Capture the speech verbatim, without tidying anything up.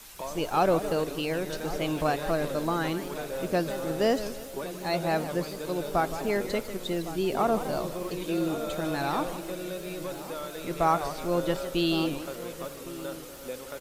the auto-filled here to the same black color as the line, because for this, I have this little box here ticked, which is the autofill. If you turn that off, your box will just be